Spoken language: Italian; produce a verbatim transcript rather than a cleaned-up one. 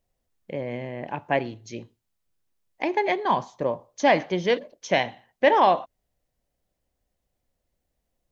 eh, a Parigi. È, itali- è nostro, c'è il T G V, c'è, però